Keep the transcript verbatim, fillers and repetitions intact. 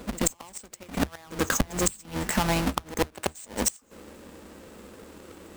which has also taken around the clandestine coming on good buses.